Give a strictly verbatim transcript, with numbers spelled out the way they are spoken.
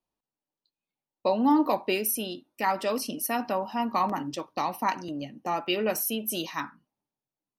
保安局表示，較早前收到香港民族黨發言人代表律師致函